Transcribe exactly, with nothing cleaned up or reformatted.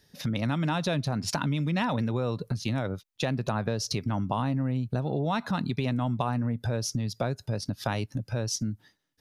for me. And I mean, I don't understand. I mean, we now in the world, as you know, of gender diversity, of non-binary level, well, why can't you be a non-binary person who's both a person of faith and a person